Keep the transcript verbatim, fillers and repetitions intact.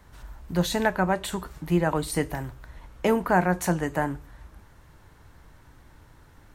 Dozenaka batzuk dira goizetan, ehunka arratsaldetan.